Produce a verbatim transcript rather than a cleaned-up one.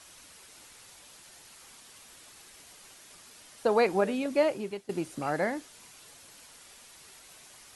So wait, what do you get? You get to be smarter?